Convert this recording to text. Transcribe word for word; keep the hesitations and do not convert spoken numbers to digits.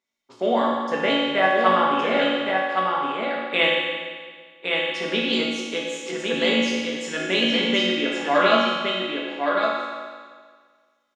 form to make that come on the air. That come on the air. And and to me, it's it's to it's me amazing. It's an amazing thing to be a part of. Thing to be a part of.